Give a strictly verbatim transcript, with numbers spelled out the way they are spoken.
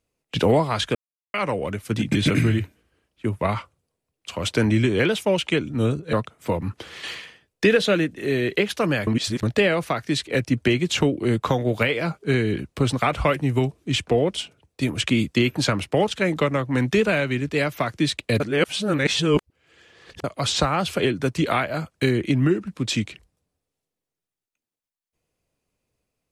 lidt overrasket over det, fordi det selvfølgelig jo var, trods den lille aldersforskel, noget nok for dem. Det, der så er lidt øh, ekstra mærkeligt, det er jo faktisk, at de begge to øh, konkurrerer øh, på sådan ret højt niveau i sport. Det er måske det er ikke den samme sportsgren godt nok, men det, der er ved det, det er faktisk, at lave sådan en show. Og Saras forældre, de ejer øh, en møbelbutik.